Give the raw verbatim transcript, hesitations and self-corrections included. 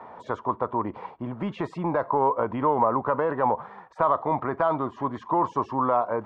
ascoltatori. Il vice sindaco di Roma, Luca Bergamo, stava completando il suo discorso sulla